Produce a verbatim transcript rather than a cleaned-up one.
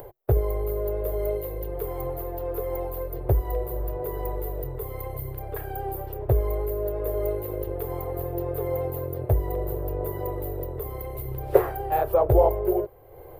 As I walk through